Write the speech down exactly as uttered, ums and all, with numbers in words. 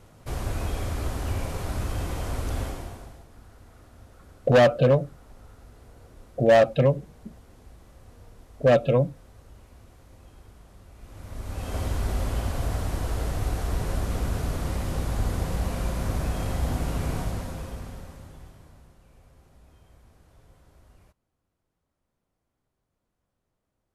cuatro, cuatro, cuatro,